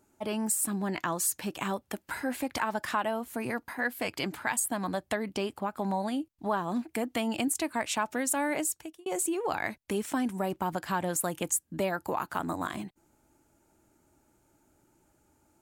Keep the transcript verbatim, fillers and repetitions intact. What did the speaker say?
letting someone else pick out the perfect avocado for your perfect impress them on the third date guacamole? Well, good thing Instacart shoppers are as picky as you are. They find ripe avocados like it's their guac on the line.